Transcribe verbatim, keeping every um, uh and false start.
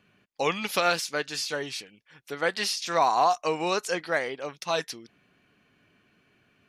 On first registration, the registrar awards a grade of title